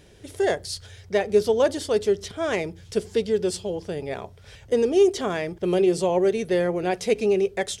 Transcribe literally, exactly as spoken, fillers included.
fix that gives the legislature time to figure this whole thing out. In the meantime, the money is already there. We're not taking any extra